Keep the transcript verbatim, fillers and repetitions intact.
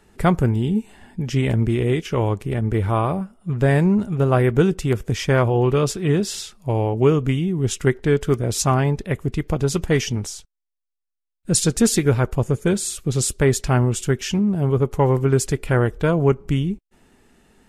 company, GmbH or GmbH, then the liability of the shareholders is or will be restricted to their signed equity participations. A statistical hypothesis with a space-time restriction and with a probabilistic character would be